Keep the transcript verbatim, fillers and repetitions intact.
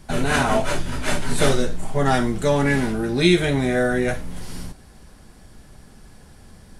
now, so that when I'm going in and relieving the area,